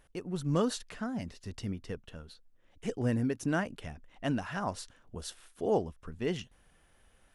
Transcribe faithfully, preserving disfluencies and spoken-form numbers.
It was most kind to Timmy Tiptoes. It lent him its nightcap, and the house was full of provision.